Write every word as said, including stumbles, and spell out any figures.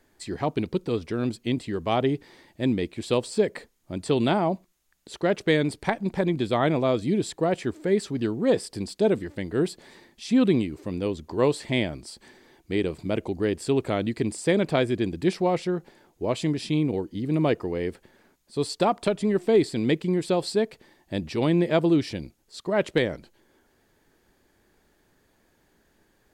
You're helping to put those germs into your body and make yourself sick. Until now, Scratchband's patent-pending design allows you to scratch your face with your wrist instead of your fingers, shielding you from those gross hands. Made of medical-grade silicone, you can sanitize it in the dishwasher, washing machine, or even a microwave. So stop touching your face and making yourself sick, and join the evolution. Scratchband.